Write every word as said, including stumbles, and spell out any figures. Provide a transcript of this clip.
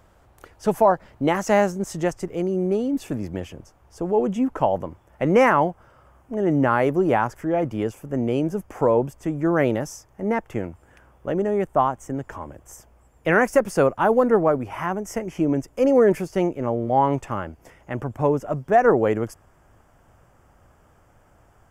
So far, NASA hasn't suggested any names for these missions. So what would you call them? And now, I'm going to naively ask for your ideas for the names of probes to Uranus and Neptune. Let me know your thoughts in the comments. In our next episode, I wonder why we haven't sent humans anywhere interesting in a long time and propose a better way to explore